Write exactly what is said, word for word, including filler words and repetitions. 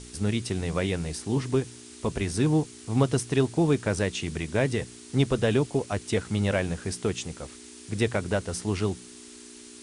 изнурительной военной службы по призыву в мотострелковой казачьей бригаде неподалеку от тех минеральных источников, где когда-то служил